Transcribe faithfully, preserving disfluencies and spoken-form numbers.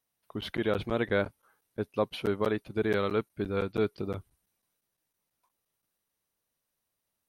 kus kirjas märge, et laps võib valitud erialal õppida ja töötada.